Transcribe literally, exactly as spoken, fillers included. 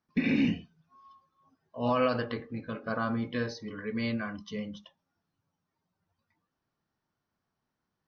All other technical parameters will remain unchanged.